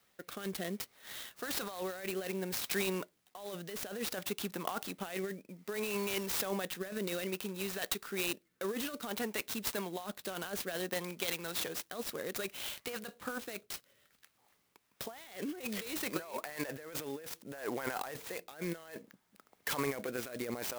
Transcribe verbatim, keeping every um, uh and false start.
content. First of all, we're already letting them stream all of this other stuff to keep them occupied. We're bringing in so much revenue, and we can use that to create original content that keeps them locked on us rather than getting those shows elsewhere. It's like they have the perfect plan, like basically. No, and there was a list that when I think I'm not coming up with this idea myself.